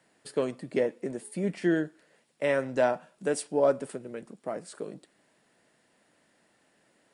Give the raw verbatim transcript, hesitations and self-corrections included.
is going to get in the future, and uh, that's what the fundamental price is going to